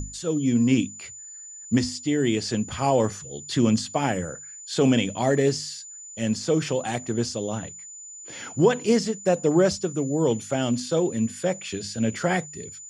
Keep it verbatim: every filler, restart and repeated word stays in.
so unique, mysterious, and powerful to inspire so many artists and social activists alike? What is it that the rest of the world found so infectious and attractive